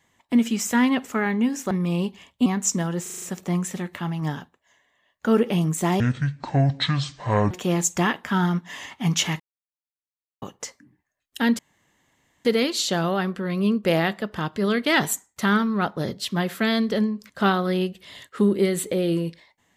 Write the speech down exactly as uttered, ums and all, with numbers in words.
And if you sign up for our newsletter, you may advance notice of things that are coming up. Go to anxiety coaches podcast dot com and check it out. On today's show, I'm bringing back a popular guest, Tom Rutledge, my friend and colleague who is a